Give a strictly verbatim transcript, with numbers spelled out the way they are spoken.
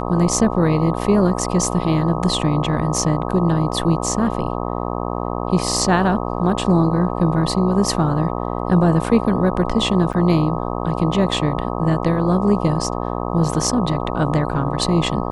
When they separated, Felix kissed the hand of the stranger and said, "Good night, sweet Safie." He sat up much longer, conversing with his father, and by the frequent repetition of her name, I conjectured that their lovely guest was the subject of their conversation.